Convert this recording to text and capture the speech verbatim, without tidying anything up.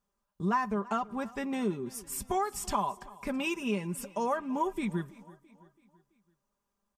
Lather up with the news, sports talk, comedians, or movie reviews.